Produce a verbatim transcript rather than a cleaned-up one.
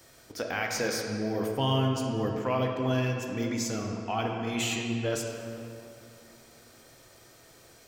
to access more funds, more product blends, maybe some automation investment.